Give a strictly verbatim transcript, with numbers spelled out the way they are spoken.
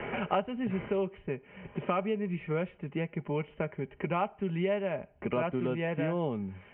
Also es ist so gewesen. Die Fabienne, die Schwester, die hat Geburtstag heute. Gratulieren! Gratulation! Gratulieren.